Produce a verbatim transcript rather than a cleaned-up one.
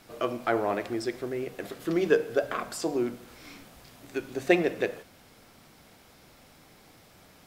of ironic music for me. And for, for me, the, the absolute, the, the thing that, that